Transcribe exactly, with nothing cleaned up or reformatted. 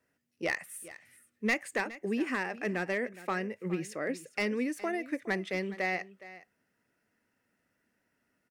Yes. Yes. Next up, Next we up, have we another, have another fun, fun resource, resource, and we just want to quick mention that, that